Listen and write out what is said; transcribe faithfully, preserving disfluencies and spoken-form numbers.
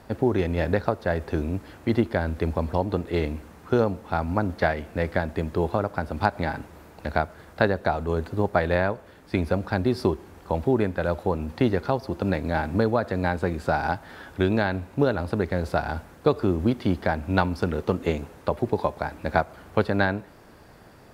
ให้ผู้เรียนเนี่ยได้เข้าใจถึงวิธีการเตรียมความพร้อมตนเองเพิ่มความมั่นใจในการเตรียมตัวเข้ารับการสัมภาษณ์งานนะครับถ้าจะกล่าวโดยทั่วไปแล้วสิ่งสำคัญที่สุดของผู้เรียนแต่ละคนที่จะเข้าสู่ตำแหน่งงานไม่ว่าจะงานศึกษาหรืองานเมื่อหลังสำเร็จการศึกษาก็คือวิธีการนำเสนอตนเองต่อผู้ประกอบการนะครับเพราะฉะนั้น